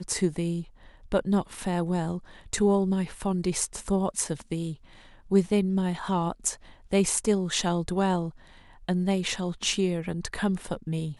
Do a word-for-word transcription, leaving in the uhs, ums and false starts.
to thee, but not farewell to all my fondest thoughts of thee. Within my heart they still shall dwell, and they shall cheer and comfort me.